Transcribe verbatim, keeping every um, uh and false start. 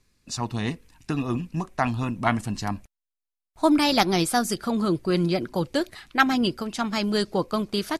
sau thuế, tương ứng mức tăng hơn ba mươi phần trăm. Hôm nay là ngày giao dịch không hưởng quyền nhận cổ tức năm hai nghìn không trăm hai mươi của Công ty Phát